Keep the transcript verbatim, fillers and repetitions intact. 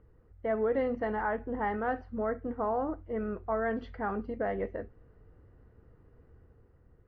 Er wurde in seiner alten Heimat Morton Hall im Orange County beigesetzt.